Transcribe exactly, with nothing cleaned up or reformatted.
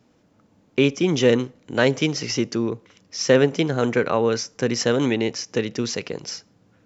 eighteen Jan nineteen sixty two, seventeen hundred hours thirty seven minutes thirty two seconds